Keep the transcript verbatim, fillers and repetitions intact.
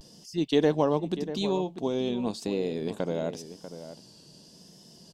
Si quieres jugar más competitivo, puedes, no sé, descargar